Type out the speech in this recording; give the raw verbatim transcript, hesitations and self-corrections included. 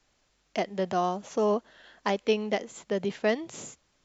at the door so I think that's the difference